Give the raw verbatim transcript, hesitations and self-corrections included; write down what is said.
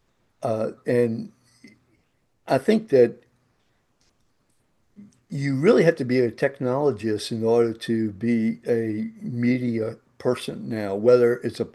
Uh, and I think that you really have to be a technologist in order to be a media person now, whether it's a